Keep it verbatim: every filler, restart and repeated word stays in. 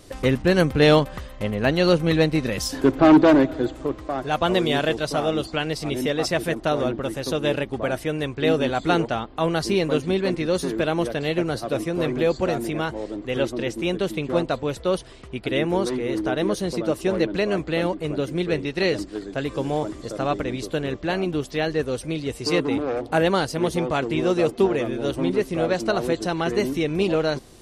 el pleno empleo en el año dos mil veintitrés. La pandemia ha retrasado los planes iniciales y ha afectado al proceso de recuperación de empleo de la planta. Aún así, en dos mil veintidós esperamos tener una situación de empleo por encima de los trescientos cincuenta puestos y creemos que estaremos en situación de pleno empleo en dos mil veintitrés, tal y como estaba previsto en el Plan Industrial de dos mil diecisiete. Además, hemos impartido de octubre de dos mil diecinueve hasta la fecha más de cien mil horas